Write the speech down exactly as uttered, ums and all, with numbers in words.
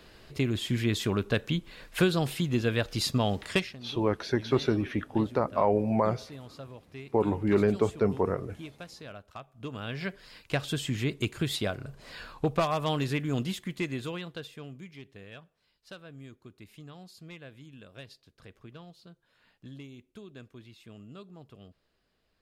le sujet sur le tapis, faisant fi des avertissements crescendo. Su acceso se dificulta aún más por los violentos temporales. Qui est passé à la trappe, dommage, car ce sujet est crucial. Auparavant, les élus ont discuté des orientations budgétaires. Ça va mieux côté finances, mais la ville reste très prudente. Les taux d'imposition n'augmenteront pas.